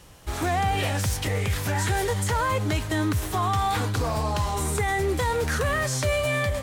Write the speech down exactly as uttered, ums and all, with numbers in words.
Pray, escape, turn the tide, make them fall.